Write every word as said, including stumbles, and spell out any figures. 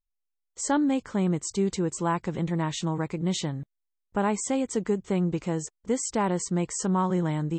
Some may claim it's due to its lack of international recognition. But I say it's a good thing because this status makes Somaliland the